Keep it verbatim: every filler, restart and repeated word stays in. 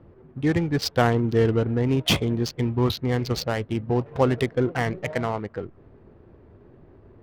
During this time there were many changes in Bosnian society, both political and economical.